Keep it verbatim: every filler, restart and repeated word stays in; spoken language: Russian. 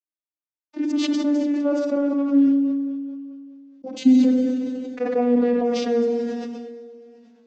Учитель, который